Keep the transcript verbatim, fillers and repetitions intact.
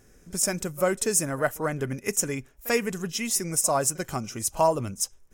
percent of voters in a referendum in Italy favoured reducing the size of the country's parliament.